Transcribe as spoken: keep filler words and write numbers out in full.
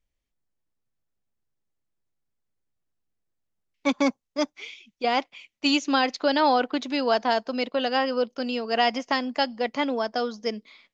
यार, तीस मार्च को ना और कुछ भी हुआ था तो मेरे को लगा कि वो तो नहीं होगा। राजस्थान का गठन हुआ था उस दिन।